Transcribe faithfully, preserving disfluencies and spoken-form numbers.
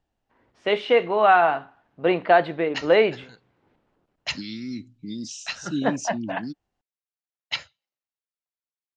Você chegou a brincar de Beyblade? Sim, sim, sim.